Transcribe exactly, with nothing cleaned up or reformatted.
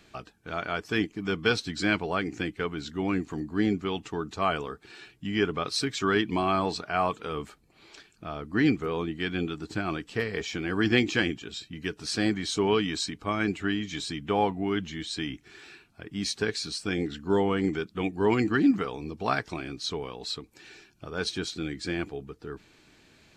I think the best example I can think of is going from Greenville toward Tyler. You get about six or eight miles out of uh, Greenville, and you get into the town of Cache, and everything changes. You get the sandy soil, you see pine trees, you see dogwoods, you see uh, East Texas things growing that don't grow in Greenville in the Blackland soil. So uh, that's just an example, but they're